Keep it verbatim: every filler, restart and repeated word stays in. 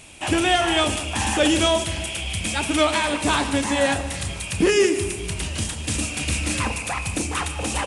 Delirium. So you know, that's a little advertisement there. Peace.